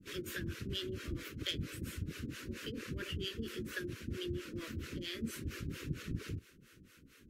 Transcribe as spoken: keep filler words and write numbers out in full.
in some meaning of dance. Okay, what really is the meaning of dance?